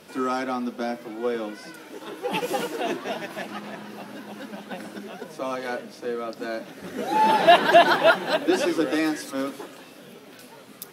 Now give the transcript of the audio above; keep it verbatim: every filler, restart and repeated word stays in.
To ride on the back of whales. That's all I got to say about that. This is a dance move.